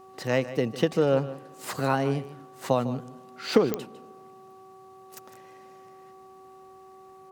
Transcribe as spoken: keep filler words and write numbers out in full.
trägt den Titel Frei von Schuld.